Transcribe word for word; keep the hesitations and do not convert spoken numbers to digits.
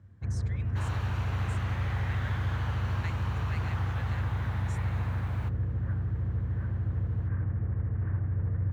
extremely significant. I feel like I put it